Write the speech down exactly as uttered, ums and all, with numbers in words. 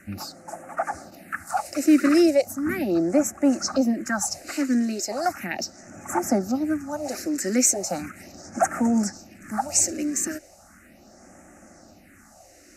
If you believe its name, this beach isn't just heavenly to look at, it's also rather wonderful to listen to. It's called the Whistling Sand.